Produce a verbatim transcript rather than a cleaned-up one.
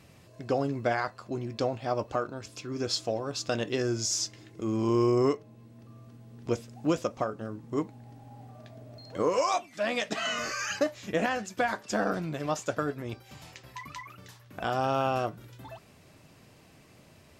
going back when you don't have a partner through this forest than it is ooh, with with a partner. Oop. Oh, dang it! It had its back turned! They must have heard me. Uh,